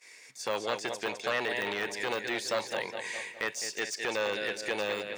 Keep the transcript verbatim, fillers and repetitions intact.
So once it's been planted in you, it's going to do something. It's it's going to it's going to